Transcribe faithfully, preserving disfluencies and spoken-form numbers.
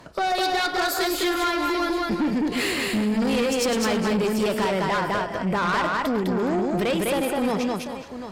Păi dacă sunt cel mai bun. Nu ești cel mai bun de fiecare dată, dar tu nu vrei să recunoști.